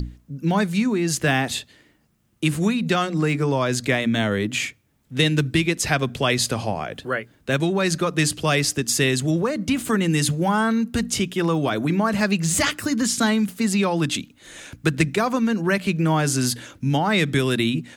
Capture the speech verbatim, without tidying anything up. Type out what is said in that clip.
My view is that if we don't legalise gay marriage, then the bigots have a place to hide. Right. They've always got this place that says, well, we're different in this one particular way. We might have exactly the same physiology, but the government recognises my ability